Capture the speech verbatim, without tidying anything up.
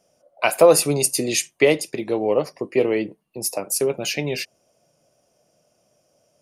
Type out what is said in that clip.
Осталось вынести лишь пять приговоров по первой инстанции в отношении шести